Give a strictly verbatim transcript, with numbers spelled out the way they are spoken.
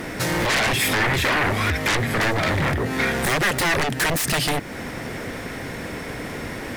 Ich freue mich auch. Danke für deine Einladung. Roberte und künstliche